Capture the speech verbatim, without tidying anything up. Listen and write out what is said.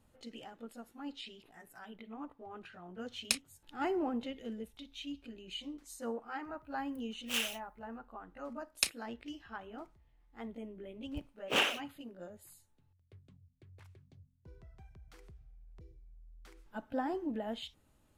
to the apples of my cheek, as I do not want rounder cheeks. I wanted a lifted cheek illusion, so I'm applying usually where I apply my contour, but slightly higher, and then blending it well with my fingers. Applying blush.